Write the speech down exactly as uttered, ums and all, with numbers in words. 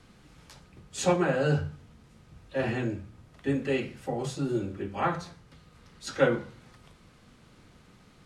Så meget, at han den dag forsiden blev bragt, skrev: